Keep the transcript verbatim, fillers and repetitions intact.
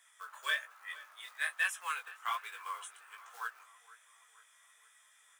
or quit. And you, that, that's one of the probably the most important